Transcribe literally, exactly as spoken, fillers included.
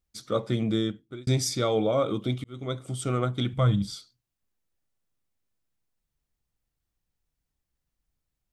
para atender presencial lá, eu tenho que ver como é que funciona naquele país.